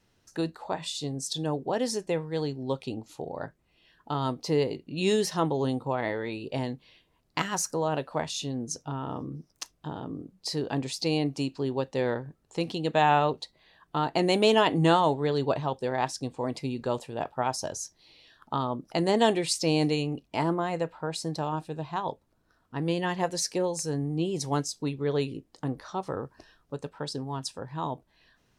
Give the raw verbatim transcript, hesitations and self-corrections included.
good questions to know what is it they're really looking for, um, to use humble inquiry and ask a lot of questions um, um, to understand deeply what they're thinking about. Uh, and they may not know really what help they're asking for until you go through that process. Um, and then understanding, am I the person to offer the help? I may not have the skills and needs once we really uncover what the person wants for help.